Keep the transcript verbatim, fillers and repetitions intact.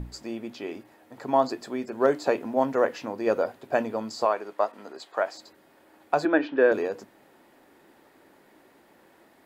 to the E V G and commands it to either rotate in one direction or the other, depending on the side of the button that is pressed. As we mentioned earlier, the